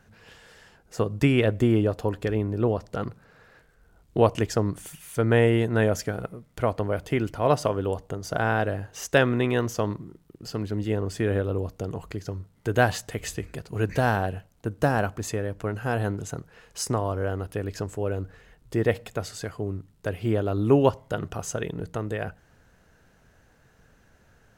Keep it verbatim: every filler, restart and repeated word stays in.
Så det är det jag tolkar in i låten. Och att liksom för mig när jag ska prata om vad jag tilltalas av i låten så är det stämningen som, som liksom genomsyrar hela låten och liksom det där textstycket och det där, det där applicerar jag på den här händelsen snarare än att jag liksom får en direkt association där hela låten passar in, utan det